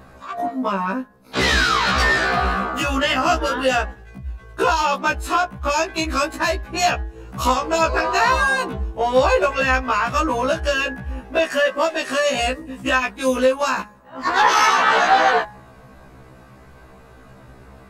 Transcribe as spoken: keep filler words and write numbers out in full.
คุณหมาอยู่ในห้องเบื่อๆก็ออกมาช็อปของกินของใช้เพียบของนอกทั้งนั้นโอ้ยโรงแรมหมาก็หรูเหลือเกินไม่เคยพบไม่เคยเห็นอยากอยู่เลยว่ะ